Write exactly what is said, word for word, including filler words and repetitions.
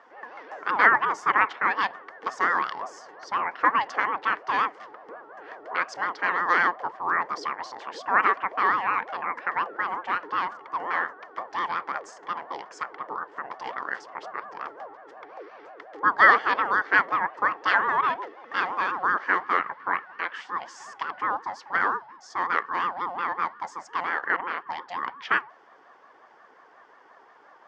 And now we're gonna set our target, as always. So recovery time objective. Maximum time allowed before the service is restored after failure, and recovery point objective, the amount of data that's gonna be acceptable from the data loss perspective. We'll go ahead and we'll have the report downloaded, and then we'll have that report actually scheduled as well, so that way we know that this is gonna automatically do a check